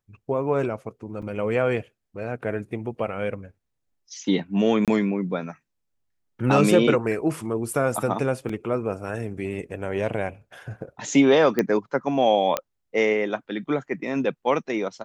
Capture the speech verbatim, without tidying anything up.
El juego de la fortuna, me la voy a ver. Voy a sacar el tiempo para verme. Sí, es muy, muy, muy buena. A No sé, pero mí, me, uf, me gustan bastante ajá, las películas basadas en, vi- en la vida real. así veo que te gusta como eh, las películas que tienen deporte y